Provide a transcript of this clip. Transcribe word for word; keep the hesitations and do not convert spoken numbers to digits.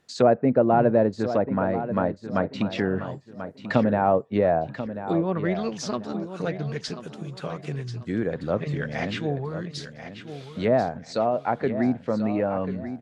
So I think a lot of that is just so like my my my teacher, my, my teacher coming out. Yeah. Coming out. Well, you want to read yeah. a little something? I like to mix it between talking and dude, I'd love to. Your actual words. Your actual words. Yeah. So I could yeah. read from so the um